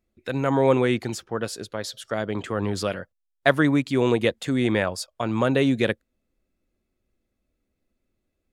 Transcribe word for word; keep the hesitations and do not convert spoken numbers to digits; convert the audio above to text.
The number one way you can support us is by subscribing to our newsletter. Every week, you only get two emails. On Monday, you get a